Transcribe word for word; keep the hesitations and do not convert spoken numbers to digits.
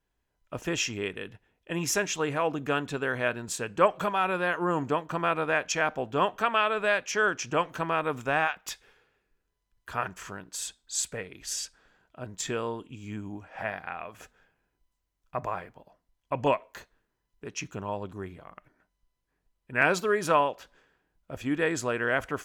officiated, and he essentially held a gun to their head and said, don't come out of that room, don't come out of that chapel, don't come out of that church, don't come out of that conference space until you have a Bible, a book that you can all agree on. And as the result, a few days later, after